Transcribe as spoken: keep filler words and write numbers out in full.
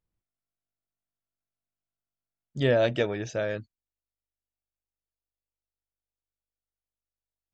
Yeah, I get what you're saying.